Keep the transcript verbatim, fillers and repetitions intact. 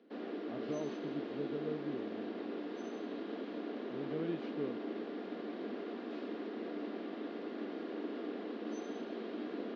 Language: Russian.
А галстук для головы. Он говорит, что